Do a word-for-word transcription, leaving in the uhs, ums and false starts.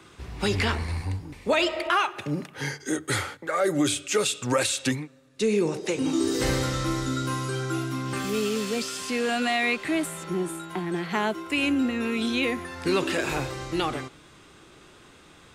Wake up! Wake up! I was just resting. Do your thing. We wish you a Merry Christmas and a Happy New Year. Look at her, not a